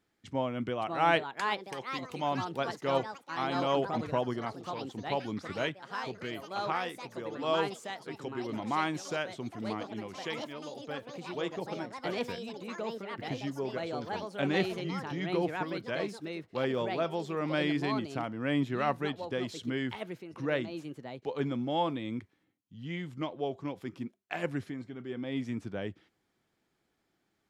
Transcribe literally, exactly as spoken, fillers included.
this morning and be like, right, like, right, fucking come on, on, let's go. go. I know I'm probably going to have to solve some problems today. It could be a high, it could be a low, it could be with my mindset, something might, you know, shake me a little bit. Wake up and expect it, because you will get something. And if you do go through a day where your levels are amazing, your timing range, your average, day smooth, great. But in the morning, you've not woken up thinking everything's going to be amazing today.